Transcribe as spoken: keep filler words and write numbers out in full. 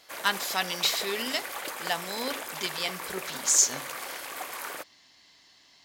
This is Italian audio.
En fan une foule, l'amour devient propice.